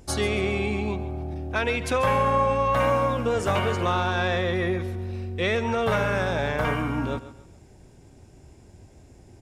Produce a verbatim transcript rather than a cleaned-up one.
And he told us of his life in the land